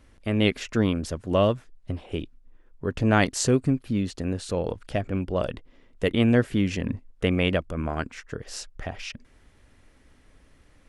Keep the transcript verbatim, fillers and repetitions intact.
and the extremes of love and hate were tonight so confused in the soul of Captain Blood that in their fusion they made up a monstrous passion.